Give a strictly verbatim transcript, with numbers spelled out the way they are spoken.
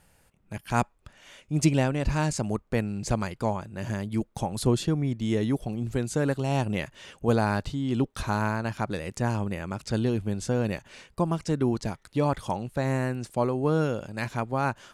นะครับจริงๆแล้วเนี่ยถ้าสมมติเป็นสมัยก่อนนะฮะยุคของโซเชียลมีเดียยุคของอินฟลูเอนเซอร์แรกๆเนี่ยเวลาที่ลูกค้านะครับหลายๆเจ้าเนี่ยมักจะเลือกอินฟลูเอนเซอร์เนี่ยก็มักจะดูจากยอดของแฟน follower นะครับว่า